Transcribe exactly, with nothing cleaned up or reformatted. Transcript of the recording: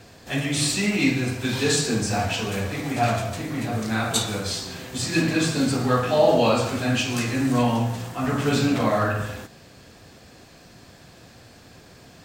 And you see the, the distance, actually. I think we have I think we have a map of this. You see the distance of where Paul was, potentially in Rome, under prison guard,